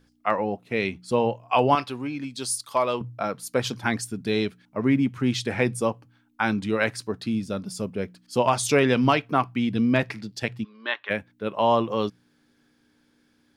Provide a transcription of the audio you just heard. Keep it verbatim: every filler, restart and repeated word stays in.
are okay. So I want to really just call out a special thanks to Dave. I really appreciate the heads up and your expertise on the subject. So Australia might not be the metal detecting mecca that all us